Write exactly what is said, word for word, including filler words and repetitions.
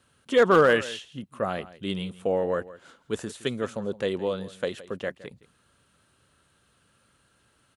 "Gibberish!" he cried, leaning forward, with his fingers on the table and his face projecting.